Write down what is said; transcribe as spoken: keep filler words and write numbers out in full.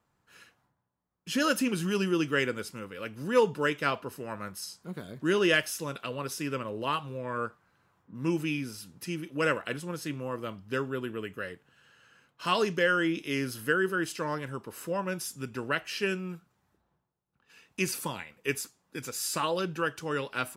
Shaila Team is really, really great in this movie. Like, real breakout performance. Okay. Really excellent. I want to see them in a lot more movies, T V, whatever. I just want to see more of them. They're really, really great. Halle Berry is very, very strong in her performance. The direction is fine. It's it's a solid directorial effort.